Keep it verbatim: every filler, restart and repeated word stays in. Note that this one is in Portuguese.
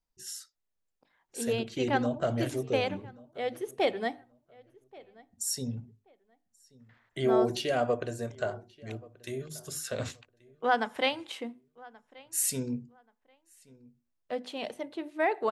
isso. E Sendo aí que ele fica não tá num me desespero. ajudando. É o desespero, né? Sim, eu Nossa. odiava apresentar. Meu Deus do céu. Lá na frente, Sim, eu tinha, eu sempre tive vergonha